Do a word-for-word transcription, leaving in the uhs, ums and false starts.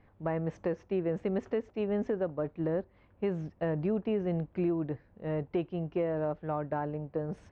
by Mister Stevens. See, Mister Stevens is a butler. His uh, duties include uh, taking care of Lord Darlington's